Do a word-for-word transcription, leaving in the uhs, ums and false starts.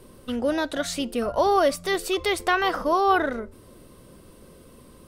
Ningún otro sitio. ¡Oh, este sitio está mejor!